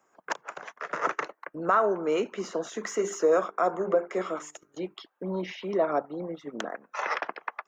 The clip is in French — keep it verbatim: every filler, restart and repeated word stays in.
Mahomet puis son successeur Abou Bakr as-Siddiq unifient l'Arabie musulmane.